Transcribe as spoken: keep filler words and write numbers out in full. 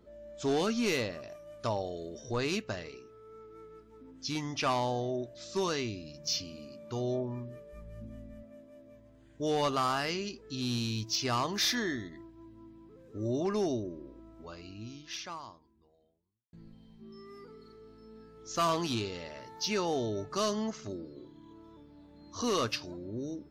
昨夜斗回北，今朝岁起东。我来以强势，无路为上农。桑野旧耕府，荷锄